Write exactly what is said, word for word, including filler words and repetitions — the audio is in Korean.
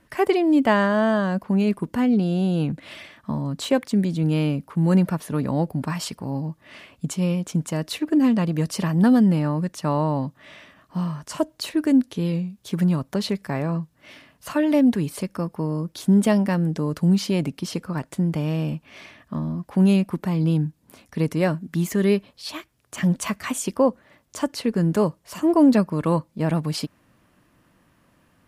축하드립니다. 공일구팔 님. 어, 취업 준비 중에 굿모닝 팝스로 영어 공부하시고 이제 진짜 출근할 날이 며칠 안 남았네요. 그쵸? 어, 첫 출근길 기분이 어떠실까요? 설렘도 있을 거고 긴장감도 동시에 느끼실 것 같은데 어, 공일구팔 님 그래도요 미소를 샥 장착하시고 첫 출근도 성공적으로 열어보시